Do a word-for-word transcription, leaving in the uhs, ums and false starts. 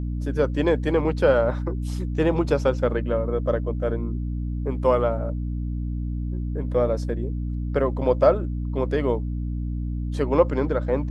Sí, o sea, tiene, tiene mucha, tiene mucha salsa Rick, la verdad, para contar en, en toda la, en toda la serie. Pero como tal, como te digo, según la opinión de la gente,